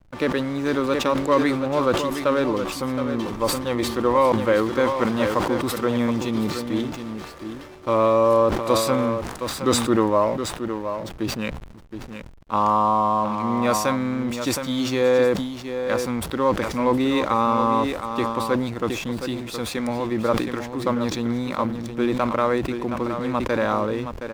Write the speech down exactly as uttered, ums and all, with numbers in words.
Také peníze do začátku, abych mohl začít stavět loď. Jsem vlastně vystudoval V U T v Brně fakultu strojního inženýrství. Uh, to jsem dostudoval, úspěšně. A měl jsem štěstí, že já jsem studoval technologii a v těch posledních ročnících už jsem si mohl vybrat i trošku zaměření a byly tam právě ty kompozitní materiály.